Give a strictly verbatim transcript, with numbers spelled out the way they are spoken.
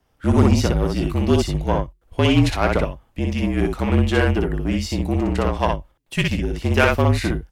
如果你想了解更多情况，欢迎查找并订阅 Common Gender 的微信公众账号，具体的添加方式